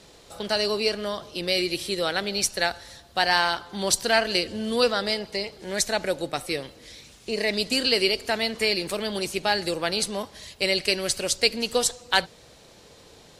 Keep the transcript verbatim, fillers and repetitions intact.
Junta de Gobierno y me he dirigido a la ministra para mostrarle nuevamente nuestra preocupación y remitirle directamente el informe municipal de urbanismo en el que nuestros técnicos